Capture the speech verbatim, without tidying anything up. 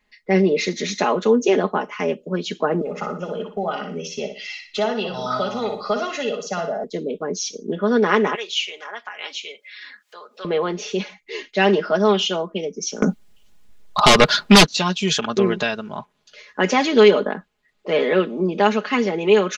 但是你是只是找个中介的话，他也不会去管你的房子维护啊那些，只要你合同、哦、合同是有效的就没关系，你合同拿到哪里去，拿到法院去都都没问题，只要你合同是 OK 的就行了。好的，那家具什么都是带的吗？嗯、啊，家具都有的。对，然后你到时候看一下，里面有